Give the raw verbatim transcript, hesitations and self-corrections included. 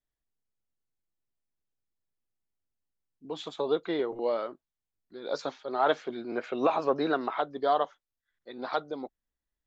بص يا صديقي، هو للاسف انا عارف ان في اللحظه دي لما حد بيعرف ان حد